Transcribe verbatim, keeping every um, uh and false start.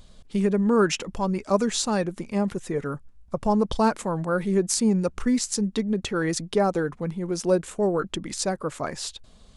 He had emerged upon the other side of the amphitheater, upon the platform where he had seen the priests and dignitaries gathered when he was led forward to be sacrificed.